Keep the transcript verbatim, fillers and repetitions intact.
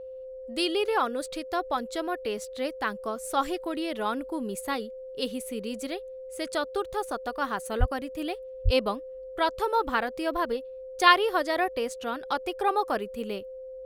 ଦିଲ୍ଲୀରେ ଅନୁଷ୍ଠିତ ପଞ୍ଚମ ଟେଷ୍ଟରେ ତାଙ୍କ ଶହେ କୋଡ଼ିଏ ରନ୍‌କୁ ମିଶାଇ ଏହି ସିରିଜ୍‌ରେ ସେ ଚତୁର୍ଥ ଶତକ ହାସଲ କରିଥିଲେ ଏବଂ ପ୍ରଥମ ଭାରତୀୟ ଭାବେ ଚାରି ହଜାର ଟେଷ୍ଟ ରନ୍ ଅତିକ୍ରମ କରିଥିଲେ ।